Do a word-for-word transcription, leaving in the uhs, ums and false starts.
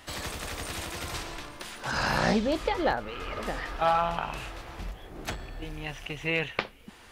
Ay, vete a la verga. Ah, tenías que ser.